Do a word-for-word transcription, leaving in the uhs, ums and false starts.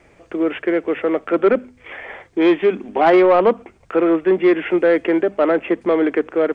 көрүш керек, ошону кыдырып өзү байып алып, кыргыздын жери ушундай экен деп, анан чет мамлекетке барып